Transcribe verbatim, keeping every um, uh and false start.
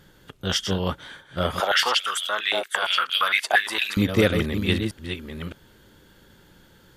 что хорошо, что стали говорить отдельными терминами.